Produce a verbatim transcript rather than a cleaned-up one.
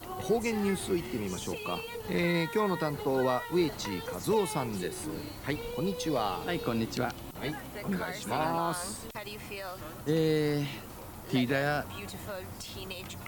方言ニュースいってみましょうか。えー、今日の担当は植地和夫さんです。はい、こんにちは。はい、こんにちは。はい、お願いします。えー、ティーダや